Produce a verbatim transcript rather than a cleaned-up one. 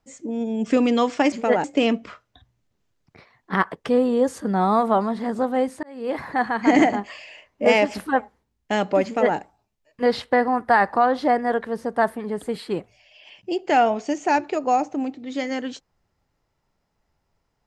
Um filme novo faz faz tempo. Ah, que isso, não, vamos resolver isso aí. É, Deixa eu te, f- fa- ah, pode de- falar. deixa eu te perguntar, qual o gênero que você tá a fim de assistir? Então, você sabe que eu gosto muito do gênero de